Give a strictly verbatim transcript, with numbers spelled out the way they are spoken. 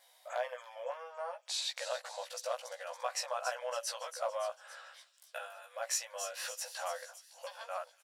einem Monat, genau, ich komme auf das Datum, genau, maximal einen Monat zurück, aber äh, maximal vierzehn Tage runterladen.